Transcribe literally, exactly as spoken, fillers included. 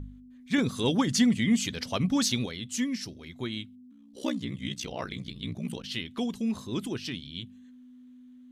任何未经允许的传播行为均属违规。欢迎与九二零影音工作室沟通合作事宜。